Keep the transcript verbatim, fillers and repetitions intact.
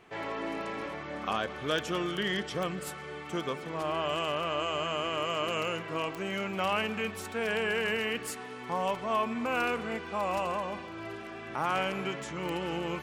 I pledge allegiance to the flag of the United States of America and to